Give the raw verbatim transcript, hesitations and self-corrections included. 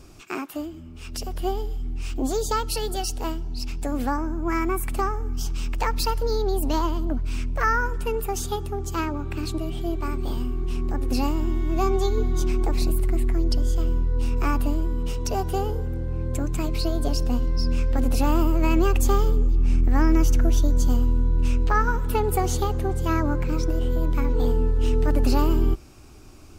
A ty, czy ty dzisiaj przyjdziesz też? Tu woła nas ktoś, kto przed nimi zbiegł. Po tym, co się tu działo, każdy chyba wie. Pod drzewem dziś to wszystko skończy się. A ty, czy ty tutaj przyjdziesz też? Pod drzewem jak cień, wolność kusi cię. Po tym, co się tu działo, każdy chyba wie. Pod drzewem